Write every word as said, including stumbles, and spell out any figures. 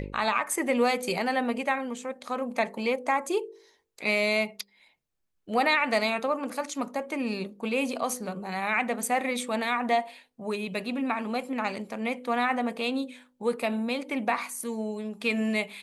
على عكس دلوقتي، انا لما جيت اعمل مشروع التخرج بتاع الكليه بتاعتي، آه وانا قاعده، انا يعتبر ما دخلتش مكتبه الكليه دي اصلا، انا قاعده بسرش وانا قاعده وبجيب المعلومات من على الانترنت وانا قاعده مكاني، وكملت البحث. ويمكن